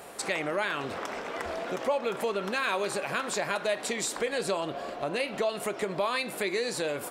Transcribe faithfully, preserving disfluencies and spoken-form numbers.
game around. The problem for them now is that Hampshire had their two spinners on and they'd gone for combined figures of